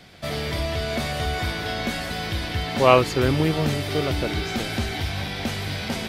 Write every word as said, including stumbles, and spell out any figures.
Wow, se ve muy bonito el atardecer.